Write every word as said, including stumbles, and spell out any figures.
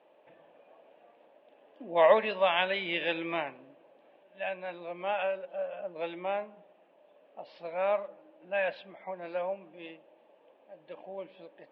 وعرض عليه غلمان، لأن الغلمان الصغار لا يسمحون لهم بالدخول في القتال.